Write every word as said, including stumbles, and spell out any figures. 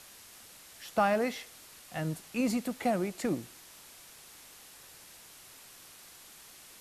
Stylish and easy to carry too.